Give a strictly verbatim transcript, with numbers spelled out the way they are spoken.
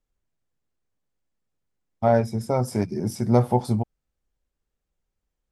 Ouais, c'est ça, c'est c'est de la force.